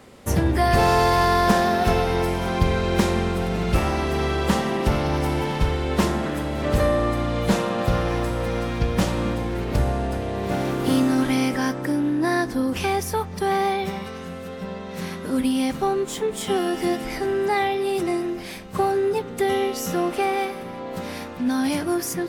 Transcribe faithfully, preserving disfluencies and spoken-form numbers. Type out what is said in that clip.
이 노래가 끝나도 계속될 우리의 봄 춤추듯 흩날리는 꽃잎들 속에 너의 웃음